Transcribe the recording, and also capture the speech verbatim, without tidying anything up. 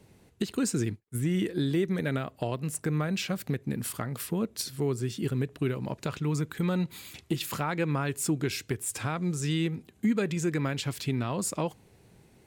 Ich grüße Sie. Sie leben in einer Ordensgemeinschaft mitten in Frankfurt, wo sich Ihre Mitbrüder um Obdachlose kümmern. Ich frage mal zugespitzt, haben Sie über diese Gemeinschaft hinaus auch